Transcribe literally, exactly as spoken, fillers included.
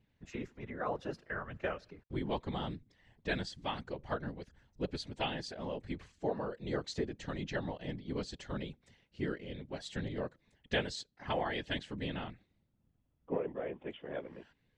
Chief Meteorologist Aaron Minkowski. We welcome on Dennis Vanko, partner with Lippis Mathias, L L P, former New York State Attorney General and U S Attorney here in Western New York. Dennis, how are you? Thanks for being on. Good morning, Brian. Thanks for having me.